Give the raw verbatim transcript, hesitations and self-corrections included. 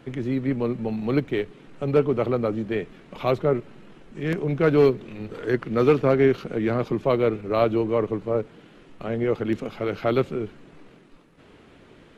किसी भी मुल्क के अंदर को दखल अंदाजी दें। ख़ासकर ये उनका जो एक नज़र था कि यहाँ खलीफा अगर राज होगा और खलीफा आएंगे और खलीफा खिलाफत